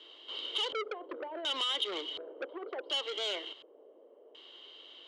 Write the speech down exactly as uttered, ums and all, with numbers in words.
Happy got the bottle of margarine. The ketchup's over there.